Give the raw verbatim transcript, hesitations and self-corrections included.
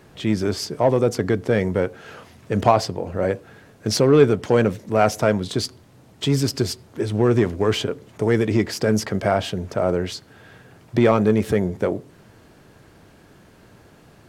Jesus, although that's a good thing, but impossible, right? And so really the point of last time was just Jesus just is worthy of worship, the way that he extends compassion to others beyond anything that